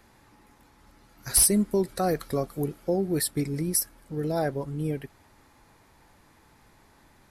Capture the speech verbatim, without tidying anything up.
A simple tide clock will always be least reliable near the